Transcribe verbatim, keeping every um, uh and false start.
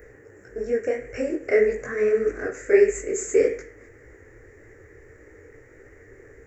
You get paid every time a phrase is said.